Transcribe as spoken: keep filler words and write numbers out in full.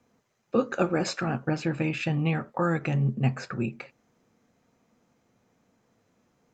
Book a restaurant reservation near Oregon next week